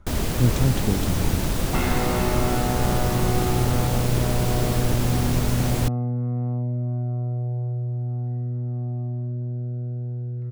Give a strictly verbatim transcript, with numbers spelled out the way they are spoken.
No time to go to bed.